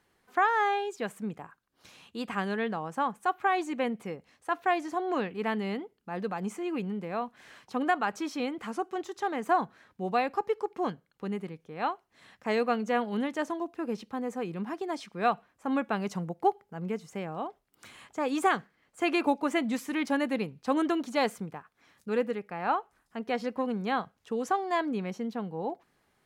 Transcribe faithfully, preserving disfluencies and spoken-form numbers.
surprise였습니다. 이 단어를 넣어서 서프라이즈 이벤트, 서프라이즈 선물이라는 말도 많이 쓰이고 있는데요. 정답 맞히신 다섯 분 추첨해서 모바일 커피 쿠폰 보내드릴게요. 가요광장 오늘자 선곡표 게시판에서 이름 확인하시고요. 선물방에 정보 꼭 남겨주세요. 자, 이상 세계 곳곳의 뉴스를 전해드린 정은동 기자였습니다. 노래 들을까요? 함께 하실 곡은요, 조성남님의 신청곡